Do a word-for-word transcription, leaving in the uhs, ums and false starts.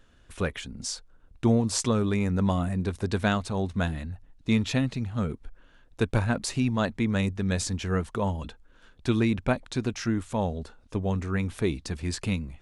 Reflections dawned slowly in the mind of the devout old man, the enchanting hope that perhaps he might be made the messenger of God, to lead back to the true fold the wandering feet of his King.